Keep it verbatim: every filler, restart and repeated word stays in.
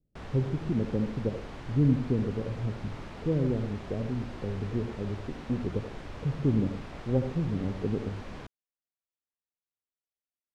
ꯍꯧꯖꯤꯛꯀꯤ ꯃꯇꯝꯁꯤꯗ ꯌꯨꯝ ꯁꯦꯝꯕꯗ ꯑꯩꯍꯥꯛꯅ ꯀꯌꯥ ꯌꯥꯝꯅ ꯆꯥꯗꯤꯡ ꯇꯧꯕꯒꯦ ꯍꯥꯏꯕꯁꯤ ꯎꯕꯗ ꯇꯁꯦꯡꯅ ꯋꯥꯈꯜ ꯅꯨꯡꯉꯥꯏꯇꯕ ꯑꯣꯏ꯫